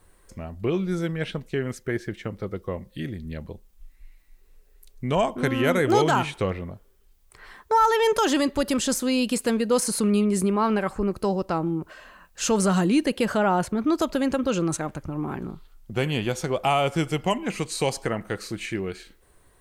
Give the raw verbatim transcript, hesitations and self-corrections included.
был ли замешан Кевин Спейси в чем-то таком или не был. Но кар'єра його ну, уничтожена. Ну, але він теж, він потім ще свої якісь там відоси сумнівні знімав на рахунок того, там, що взагалі таке харасмент. Ну, тобто він там теж насрав так нормально. Да ні, я согласен. А ти, ти пам'ятаєш от з Оскаром, як случилось?